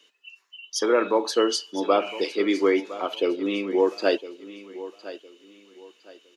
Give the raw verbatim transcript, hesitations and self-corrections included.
Several boxers move up the heavyweight after winning world titles.